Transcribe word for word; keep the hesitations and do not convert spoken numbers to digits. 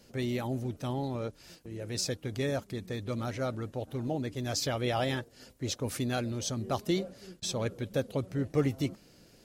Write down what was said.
Pays envoûtant, euh, il y avait cette guerre qui était dommageable pour tout le monde et qui n'a servi à rien, puisqu'au final nous sommes partis. Ça aurait peut-être pu politique.